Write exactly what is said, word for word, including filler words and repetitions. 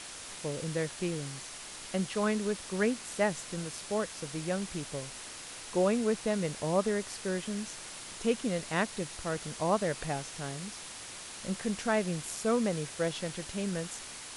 in their feelings, and joined with great zest in the sports of the young people, going with them in all their excursions, taking an active part in all their pastimes, and contriving so many fresh entertainments